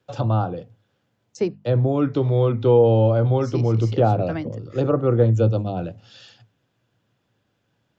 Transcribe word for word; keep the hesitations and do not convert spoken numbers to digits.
male. Sì. È molto molto è molto sì, molto sì, chiara sì, la cosa. L'hai proprio organizzata male.